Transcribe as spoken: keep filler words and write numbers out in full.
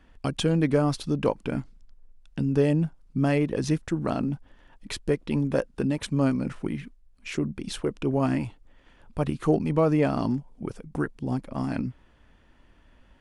I turned aghast to the doctor, and then made as if to run, expecting that the next moment we should be swept away. But he caught me by the arm with a grip like iron.